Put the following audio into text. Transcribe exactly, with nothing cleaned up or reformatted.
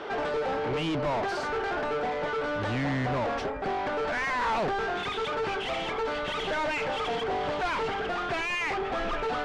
Me boss. You not. Ow! Stop it! Stop!